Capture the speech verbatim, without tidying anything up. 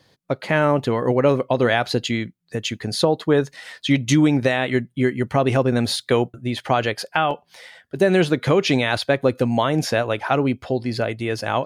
account or, or whatever other apps that you that you consult with. So you're doing that. You're, you're you're probably helping them scope these projects out. But then there's the coaching aspect, like the mindset, like how do we pull these ideas out?